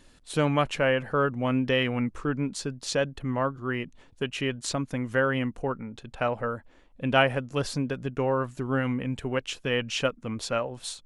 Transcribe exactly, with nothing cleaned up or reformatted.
So much I had heard one day when Prudence had said to Marguerite that she had something very important to tell her, and I had listened at the door of the room into which they had shut themselves.